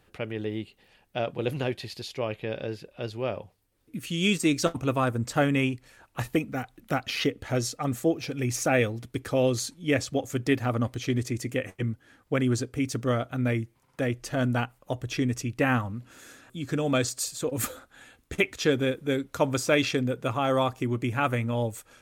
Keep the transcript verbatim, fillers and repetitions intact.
Premier League uh, will have noticed a striker as as well. If you use the example of Ivan Toney, I think that that ship has unfortunately sailed because, yes, Watford did have an opportunity to get him when he was at Peterborough and they, they turned that opportunity down. You can almost sort of picture the, the conversation that the hierarchy would be having of